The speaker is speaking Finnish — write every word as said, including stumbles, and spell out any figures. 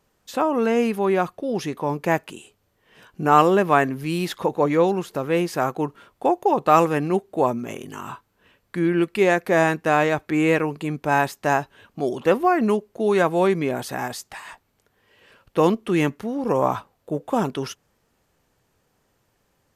Saul leivoi ja kuusikon käki. Nalle vain viis koko joulusta veisaa, kun koko talven nukkua meinaa. Kylkeä kääntää ja pierunkin päästää, muuten vain nukkuu ja voimia säästää. Tonttujen puuroa kukaan tus